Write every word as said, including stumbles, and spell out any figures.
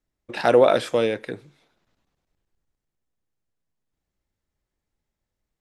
متحروقة شوية كده.